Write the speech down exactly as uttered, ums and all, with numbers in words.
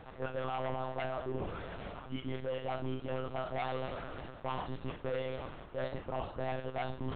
Participer,